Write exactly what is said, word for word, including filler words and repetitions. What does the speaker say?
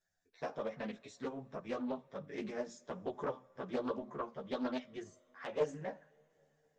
لا طب احنا نفكس لهم، طب يلا، طب اجهز، طب بكره، طب يلا بكره، طب يلا نحجز. حجزنا